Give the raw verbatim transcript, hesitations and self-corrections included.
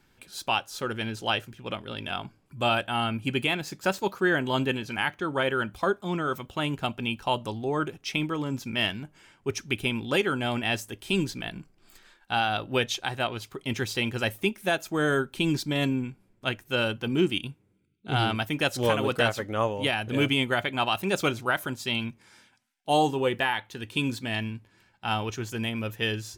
spots sort of in his life and people don't really know. But um, he began a successful career in London as an actor, writer, and part owner of a playing company called the Lord Chamberlain's Men, which became later known as the King's Men, uh, which I thought was interesting because I think that's where King's Men, like the, the movie, um, mm-hmm. I think that's well, kind of what that's... graphic novel. Yeah, the yeah. movie and graphic novel. I think that's what it's referencing all the way back to the King's Men, uh, which was the name of his